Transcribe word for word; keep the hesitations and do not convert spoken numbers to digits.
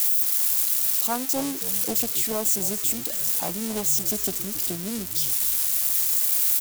Printon effectua ses études à l'université technique de Munich.